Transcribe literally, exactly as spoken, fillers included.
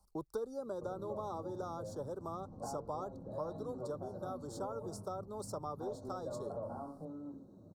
ઉત્તરીય મેદાનોમાં આવેલા આ શહેરમાં સપાટ, ફળદ્રુપ જમીનના વિશાળ વિસ્તારનો સમાવેશ થાય છે.